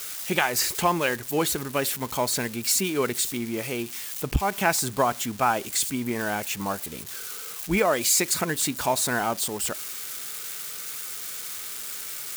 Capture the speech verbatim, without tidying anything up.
Hey guys, Tom Laird, voice of advice from a call center geek, C E O at Expedia. Hey, the podcast is brought to you by Expedia Interaction Marketing. We are a six hundred seat call center outsourcer.